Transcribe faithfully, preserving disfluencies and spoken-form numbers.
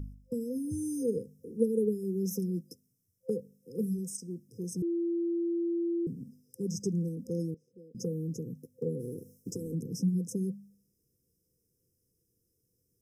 I right away was like, it, it has to be prison. I just did not believe what Joe and Jack or Joe and Dawson had said.